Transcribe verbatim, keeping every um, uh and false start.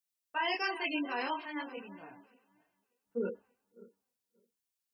빨간색인가요? 하얀색인가요? 그